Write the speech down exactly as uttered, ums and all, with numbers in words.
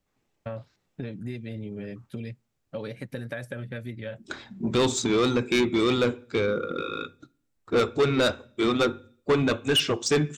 اه، ليه يعني بتقول ايه؟ او ايه الحته اللي انت عايز تعمل فيها فيديو يعني؟ بص بيقول لك ايه، بيقول لك آه، كنا بيقول لك كنا بنشرب سم